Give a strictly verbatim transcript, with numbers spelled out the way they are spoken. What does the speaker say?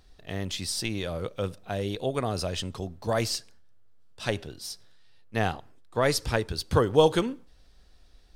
and she's C E O of a organisation called Grace Papers. Now, Grace Papers. Prue, welcome.